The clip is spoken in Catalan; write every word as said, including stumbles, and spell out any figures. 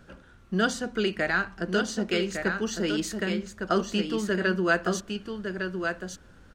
No s'aplicarà a tots aquells que posseïsquen el títol de graduat